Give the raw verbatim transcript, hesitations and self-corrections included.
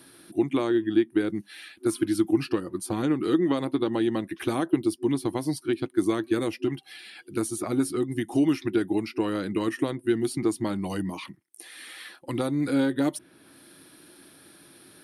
Grundlage gelegt werden, dass wir diese Grundsteuer bezahlen. Und irgendwann hatte da mal jemand geklagt und das Bundesverfassungsgericht hat gesagt, ja, das stimmt, das ist alles irgendwie komisch mit der Grundsteuer in Deutschland, wir müssen das mal neu machen. Und dann äh, gab es